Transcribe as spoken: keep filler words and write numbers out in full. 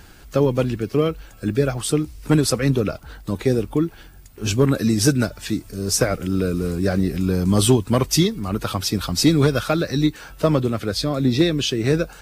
توا برميل البترول البارح وصل ثمانية وسبعين دولار. دونك هذا الكل جبرنا اللي زدنا في سعر ال يعني المازوت مرتين معناتها خمسين خمسين، وهذا خلى اللي ثم دون انفلاسيون اللي جايه من الشيء هذا